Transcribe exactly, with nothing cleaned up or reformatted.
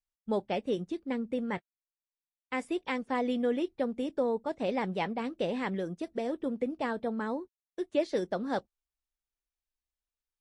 một Cải thiện chức năng tim mạch. Axit alpha-linolic trong tía tô có thể làm giảm đáng kể hàm lượng chất béo trung tính cao trong máu, ức chế sự tổng hợp